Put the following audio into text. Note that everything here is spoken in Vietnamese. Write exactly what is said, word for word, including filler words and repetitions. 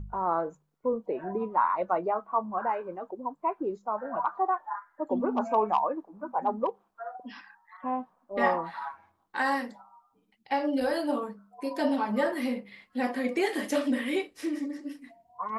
ờ, phương tiện đi lại và giao thông ở đây thì nó cũng không khác gì so với ngoài Bắc hết á, nó cũng rất là sôi nổi, nó cũng rất là đông đúc ha. Ừ. Dạ. À, em nhớ rồi, cái cần hỏi nhất này là thời tiết ở trong đấy.